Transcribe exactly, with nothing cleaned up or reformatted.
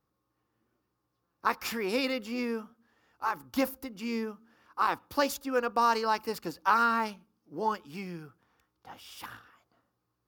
I created you. I've gifted you. I've placed you in a body like this because I want you to shine.